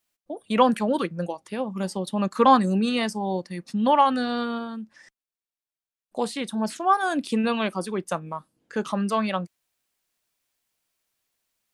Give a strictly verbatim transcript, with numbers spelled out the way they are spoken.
어 이런 경우도 있는 것 같아요. 그래서 저는 그런 의미에서 되게 분노라는 것이 정말 수많은 기능을 가지고 있지 않나. 그 감정이랑